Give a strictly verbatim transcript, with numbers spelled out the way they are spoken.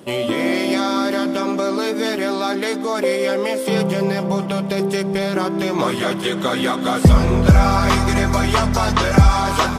И я рядом был и верил аллегориями съедены будут эти пираты. Моя дикая Кассандра, игривая подра.